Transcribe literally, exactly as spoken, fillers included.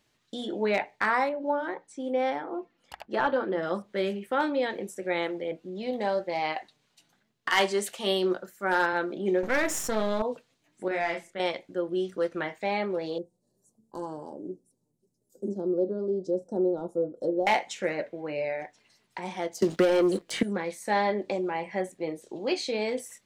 eat where I want, you know. Y'all don't know, but if you follow me on Instagram, then you know that I just came from Universal, where I spent the week with my family. Um, and so I'm literally just coming off of that trip where I had to bend to my son and my husband's wishes